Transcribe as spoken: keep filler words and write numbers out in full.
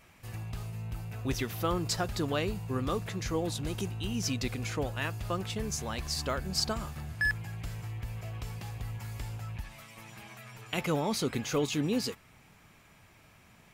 With your phone tucked away, remote controls make it easy to control app functions like start and stop. Echo also controls your music.